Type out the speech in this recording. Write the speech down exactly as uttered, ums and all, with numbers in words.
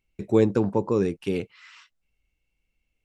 cuenta un poco de que